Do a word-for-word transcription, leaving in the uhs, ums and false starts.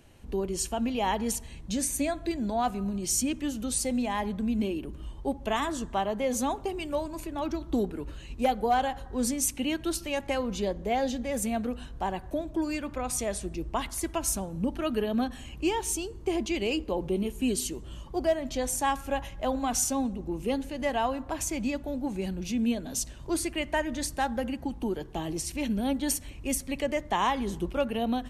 Agricultores familiares de cento e nove municípios do semiárido mineiro. O prazo para adesão terminou no final de outubro e agora os inscritos têm até o dia dez de dezembro para concluir o processo de participação no programa e assim ter direito ao benefício. O Garantia Safra é uma ação do governo federal em parceria com o governo de Minas. O secretário de Estado da Agricultura, Thales Fernandes, explica detalhes do programa